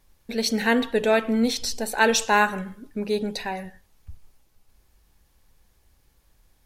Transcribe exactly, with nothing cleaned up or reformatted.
öffentlichen Hand bedeuten nicht, dass alle sparen, im Gegenteil.